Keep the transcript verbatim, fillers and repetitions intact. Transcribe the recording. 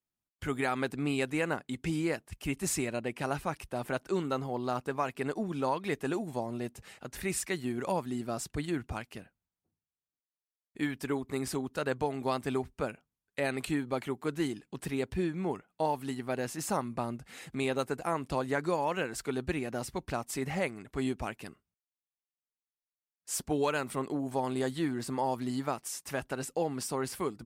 Programmet Medierna i P ett kritiserade Kalla fakta för att undanhålla att det varken är olagligt eller ovanligt att friska djur avlivas på djurparker. Utrotningshotade bongoantiloper, en kubakrokodil och tre pumor avlivades i samband med att ett antal jagarer skulle beredas på plats i ett hägn på djurparken. Spåren från ovanliga djur som avlivats tvättades omsorgsfullt